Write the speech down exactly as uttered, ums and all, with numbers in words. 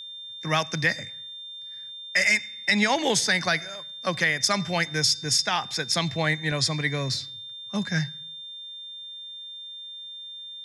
throughout the day. And, and you almost think like, okay, at some point this, this stops. At some point, you know, somebody goes, okay.